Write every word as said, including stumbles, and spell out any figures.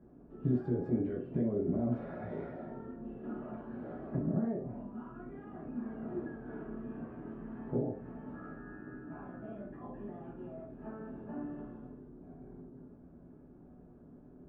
He's just doing some jerky thing with his mouth. Alright. Cool.